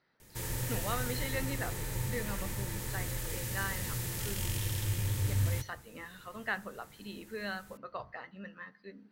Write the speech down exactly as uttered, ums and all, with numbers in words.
หนูว่ามันไม่ใช่เรื่องที่แบบดึงเอามาภูมิใจตัวเองได้นะคะคืออย่างบริษัทอย่างเงี้ยเขาต้องการผลลัพธ์ที่ดีเพื่อผลประกอบการที่มันมากขึ้น